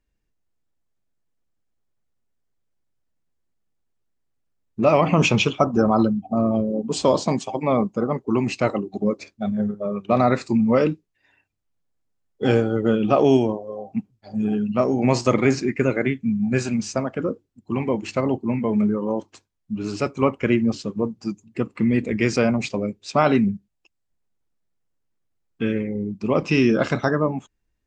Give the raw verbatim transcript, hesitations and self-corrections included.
لا هو احنا مش هنشيل حد يا معلم. آه، بص هو اصلا صحابنا تقريبا كلهم اشتغلوا دلوقتي يعني. اللي انا عرفته من وائل، آه، لقوا يعني لقوا مصدر رزق كده غريب نزل من السما كده، كلهم بقوا بيشتغلوا وكلهم بقوا مليارات. بالذات الواد كريم يس، الواد جاب كمية أجهزة يعني مش طبيعية. بس ما علينا. آه، دلوقتي آخر حاجة بقى